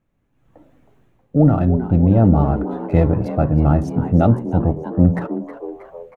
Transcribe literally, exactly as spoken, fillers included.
Ohne einen Primärmarkt gäbe es bei den meisten Finanzprodukten